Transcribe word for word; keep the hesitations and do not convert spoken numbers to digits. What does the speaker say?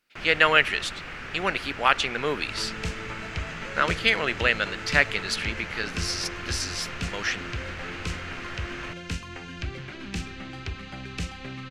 He had no interest. He wanted to keep watching the movies. Now, we can't really blame it on the tech industry because this is, this is motion